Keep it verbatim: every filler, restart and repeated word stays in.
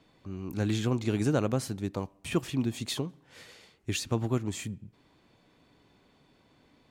La légende d'Y Z, à la base, ça devait être un pur film de fiction. Et je sais pas pourquoi je me suis